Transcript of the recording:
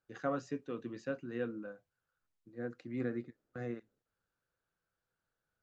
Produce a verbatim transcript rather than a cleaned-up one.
خمس ست أتوبيسات اللي هي ال اللي هي الكبيرة دي كان اسمها إيه؟